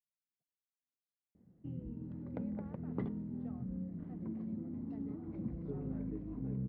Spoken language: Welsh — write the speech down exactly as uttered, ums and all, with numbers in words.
Ci, ci fab a John hefyd yn aelod llefydd Pwyl.